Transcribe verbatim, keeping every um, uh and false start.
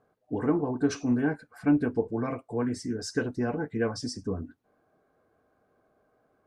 Hurrengo hauteskundeak Frente Popular koalizio ezkertiarrak irabazi zituen.